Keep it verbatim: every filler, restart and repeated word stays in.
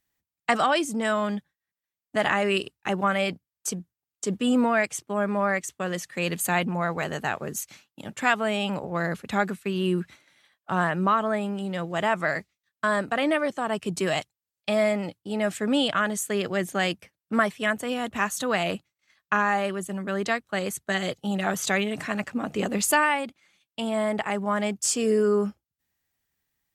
I've always known that I I wanted to to be more, explore more, explore this creative side more, whether that was, you know, traveling or photography, uh, modeling, you know, whatever. Um, but I never thought I could do it. And, you know, for me, honestly, it was like my fiance had passed away. I was in a really dark place, but, you know, I was starting to kind of come out the other side. And I wanted to